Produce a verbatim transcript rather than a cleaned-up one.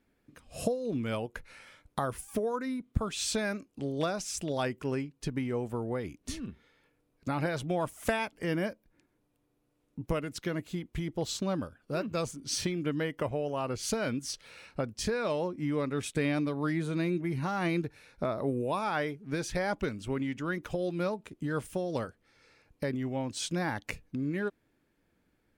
whole milk are forty percent less likely to be overweight. Hmm. Now, it has more fat in it, but it's going to keep people slimmer. That hmm. doesn't seem to make a whole lot of sense until you understand the reasoning behind uh, why this happens. When you drink whole milk, you're fuller, and you won't snack nearly